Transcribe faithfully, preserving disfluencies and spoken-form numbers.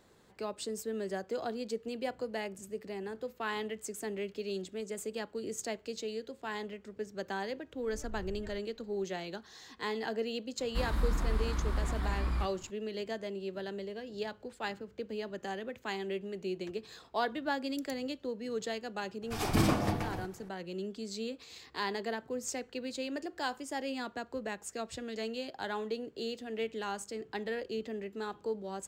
के ऑप्शंस में मिल जाते हो। और ये जितनी भी आपको बैग्स दिख रहे हैं ना, तो फाइव हंड्रेड सिक्स हंड्रेड की रेंज में, जैसे कि आपको इस टाइप के चाहिए तो फाइव हंड्रेड रुपीज़ बता रहे, बट थोड़ा सा बार्गेनिंग करेंगे तो हो जाएगा। एंड अगर ये भी चाहिए आपको, इसके अंदर ये छोटा सा बैग पाउच भी मिलेगा, देन ये वाला मिलेगा, ये आपको फाइव फिफ्टी भैया बता रहे बट फाइव हंड्रेड में दे देंगे। और भी बार्गेनिंग करेंगे तो भी हो जाएगा। बार्गेनिंग आराम से बार्गेनिंग कीजिए। एंड अगर आपको इस टाइप के भी चाहिए, मतलब काफ़ी सारे यहाँ पे आपको बैग्स के ऑप्शन मिल जाएंगे। अराउंडिंग eight hundred last, under eight hundred में आपको बहुत